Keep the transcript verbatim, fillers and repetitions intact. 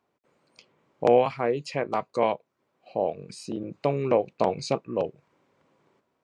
我喺赤鱲角航善東路盪失路